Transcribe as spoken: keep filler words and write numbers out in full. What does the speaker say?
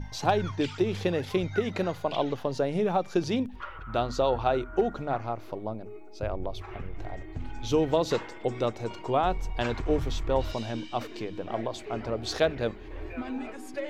Als hij de tekenen, geen tekenen van Allah van zijn Heer had gezien, dan zou hij ook naar haar verlangen, zei Allah subhanahu wa ta'ala. Zo was het, opdat het kwaad en het overspel van hem afkeerden. Allah subhanahu wa ta'ala beschermt hem.